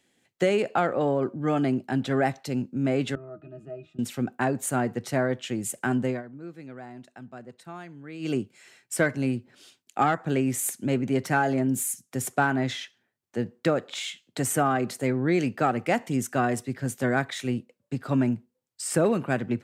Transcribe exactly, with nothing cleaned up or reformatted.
They are all running and directing major organisations from outside the territories, and they are moving around. And by the time really, certainly our police, maybe the Italians, the Spanish, the Dutch decide they really got to get these guys because they're actually becoming so incredibly